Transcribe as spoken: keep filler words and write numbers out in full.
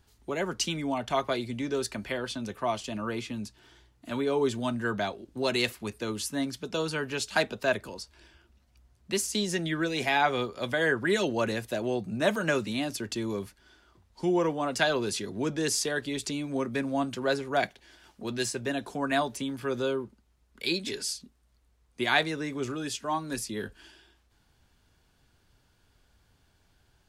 whatever team you want to talk about, you can do those comparisons across generations. And we always wonder about what if with those things, but those are just hypotheticals. This season, you really have a, a very real what if that we'll never know the answer to of who would have won a title this year. Would this Syracuse team would have been one to resurrect? Would this have been a Cornell team for the ages? The Ivy League was really strong this year.